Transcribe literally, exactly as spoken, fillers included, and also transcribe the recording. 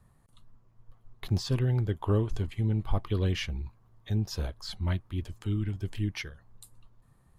Considering the growth of human population, insects might be the food of the future.